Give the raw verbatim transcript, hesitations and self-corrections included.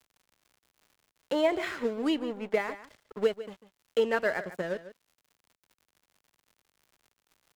And we will be back with another episode